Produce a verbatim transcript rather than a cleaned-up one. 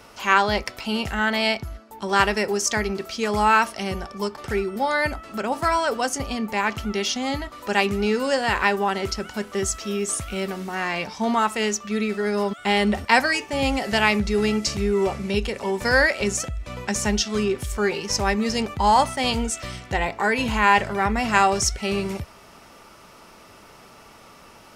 metallic paint on it. A lot of it was starting to peel off and look pretty worn, but overall it wasn't in bad condition. But I knew that I wanted to put this piece in my home office, beauty room, and everything that I'm doing to make it over is essentially free. So I'm using all things that I already had around my house, paying